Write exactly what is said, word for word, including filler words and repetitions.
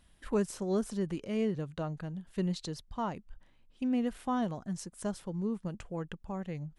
who had solicited the aid of Duncan, finished his pipe, he made a final and successful movement toward departing.